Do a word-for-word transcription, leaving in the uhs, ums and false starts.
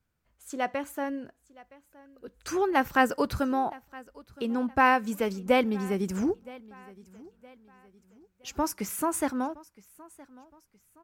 Si la personne, si la personne tourne la phrase autrement, la phrase autrement et non pas vis-à-vis d'elle, mais vis-à-vis de vous, je pense que sincèrement,